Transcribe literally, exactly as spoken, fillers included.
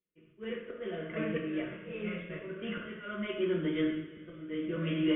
El puerto de la alcaicería. Perfectico de Palomeque, donde yo, donde yo me divertí.